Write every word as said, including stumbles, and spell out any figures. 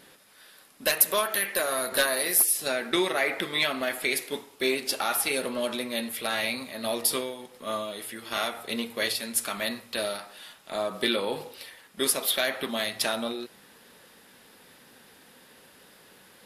That's about it, uh, guys. Uh, do write to me on my Facebook page, R C Aeromodeling and Flying, and also uh, if you have any questions, comment uh, uh, below. Do subscribe to my channel.